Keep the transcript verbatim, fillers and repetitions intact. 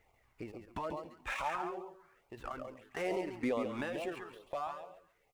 His abundant power, his understanding is beyond measure. Verse five.